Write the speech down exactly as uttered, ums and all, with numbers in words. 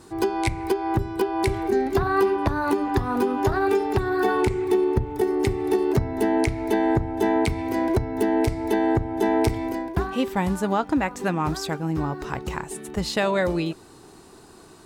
Hey friends, and welcome back to the Mom Struggling Well podcast, the show where we